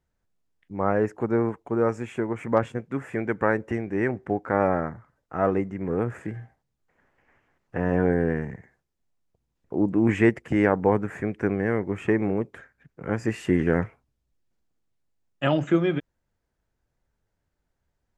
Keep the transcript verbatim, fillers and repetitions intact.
Mas quando eu, quando eu assisti, eu gostei bastante do filme, deu pra entender um pouco a, a Lady Murphy. É, o, do jeito que aborda o filme também, eu gostei muito. Eu assisti já. É um filme